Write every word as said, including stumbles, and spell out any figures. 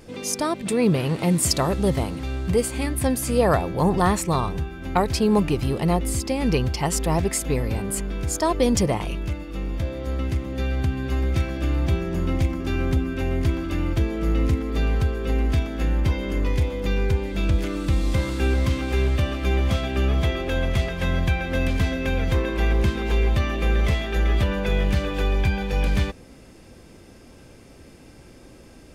Stop dreaming and start living. This handsome Sierra won't last long. Our team will give you an outstanding test drive experience. Stop in today.